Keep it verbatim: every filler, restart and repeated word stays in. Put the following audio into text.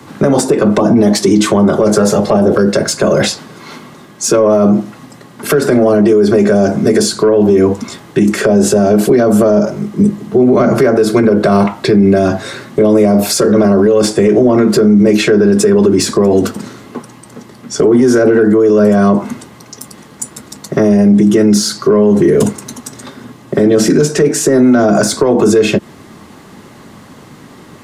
Then we'll stick a button next to each one that lets us apply the vertex colors. So um, first thing we want to do is make a make a scroll view, because uh, if we have uh, if we have this window docked and uh, we only have a certain amount of real estate, we'll want to make sure that it's able to be scrolled. So we'll use Editor G U I Layout and begin scroll view. And you'll see this takes in uh, a scroll position.